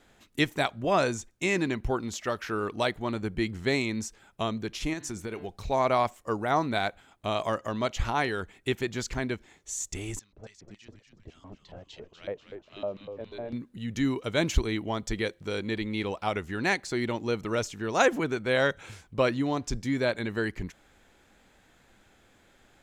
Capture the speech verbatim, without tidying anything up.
If that was in an important structure like one of the big veins, um, the chances that it will clot off around that uh, are, are much higher if it just kind of stays in place. If you don't touch it, right? Um, and then you do eventually want to get the knitting needle out of your neck so you don't live the rest of your life with it there, but you want to do that in a very controlled